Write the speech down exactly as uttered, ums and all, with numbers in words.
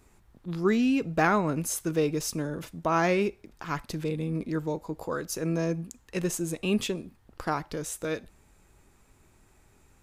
rebalance the vagus nerve by activating your vocal cords. And the this is an ancient practice that